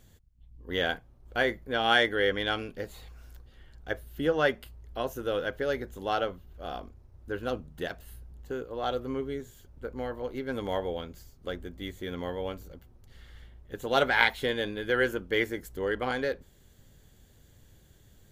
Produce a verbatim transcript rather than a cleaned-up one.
Yeah, I no, I agree. I mean, I'm. It's. I feel like also though. I feel like it's a lot of. Um, there's no depth to a lot of the movies that Marvel, even the Marvel ones, like the D C and the Marvel ones. It's a lot of action, and there is a basic story behind it.